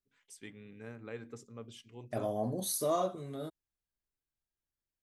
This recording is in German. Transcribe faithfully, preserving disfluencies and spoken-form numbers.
Deswegen, ne, leidet das immer ein bisschen Ja, drunter. aber man muss sagen, ne,